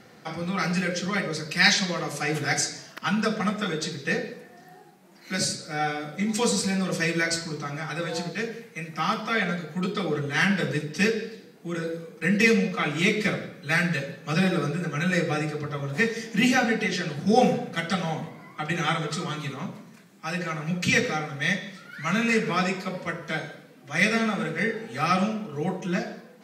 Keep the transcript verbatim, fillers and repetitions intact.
அப்போ வந்து ஒரு அஞ்சு லட்சம் ரூபாய், it was a cash award of five lakhs. அந்த பணத்தை வச்சுக்கிட்டு ப்ளஸ் இன்ஃபோசிஸ்லேருந்து ஒரு ஃபைவ் லேக்ஸ் கொடுத்தாங்க. அதை வச்சுக்கிட்டு என் தாத்தா எனக்கு கொடுத்த ஒரு லேண்டை விற்று ஒரு ரெண்டே முக்கால் ஏக்கர் லேண்டு மதுரையில் வந்து இந்த மனநிலை பாதிக்கப்பட்டவங்களுக்கு ரீஹாபிலிட்டேஷன் ஹோம் கட்டணும் அப்படின்னு ஆரம்பிச்சு வாங்கினோம். அதுக்கான முக்கிய காரணமே மனநிலை பாதிக்கப்பட்ட வயதானவர்கள் யாரும் ரோட்ல